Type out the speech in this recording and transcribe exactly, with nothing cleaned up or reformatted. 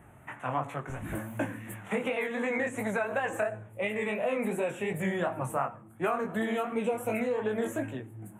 Tamam, çok güzel. Peki evliliğin nesi güzel dersen, evliliğin en güzel şeyi düğün yapması abi. Yani düğün yapmayacaksan niye evleniyorsun ki?